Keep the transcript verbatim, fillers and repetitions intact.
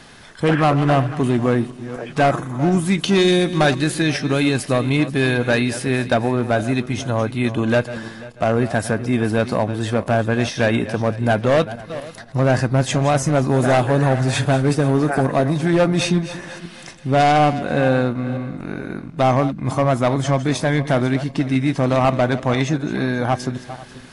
خیلی ممنونم بزرگواری. در روزی که مجلس شورای اسلامی به رئیس دوام وزیر پیشنهادی دولت برای تصدی وزارت آموزش و پرورش رأی اعتماد نداد، ما در خدمت شما هستیم از اوضاع احوال آموزش و پرورش در حوزه قرآنی جویا میشیم و به هر حال میخوام از زبان شما بشنویم تدارکی که دیدید حالا هم برای پایش هفتصد